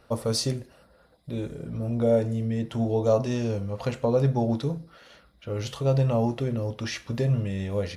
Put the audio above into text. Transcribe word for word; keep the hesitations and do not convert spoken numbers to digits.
pas facile de manga, animé, tout regarder. euh, Mais après, je peux regarder Boruto. J'avais juste regardé Naruto et Naruto Shippuden, mais ouais, j'ai